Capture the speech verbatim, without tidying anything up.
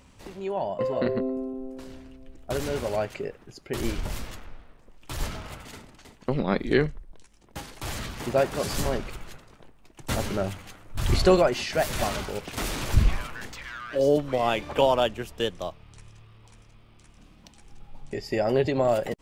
New art as well. I don't know if I like it. It's pretty. I don't like you. He's like got some like. I don't know. He's still got his Shrek banner, but. Oh my god! I just did that. You see, I'm gonna do my.